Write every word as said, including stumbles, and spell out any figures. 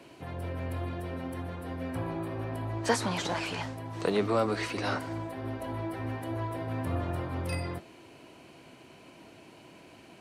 Zasłoń jeszcze na chwilę. To nie byłaby chwila.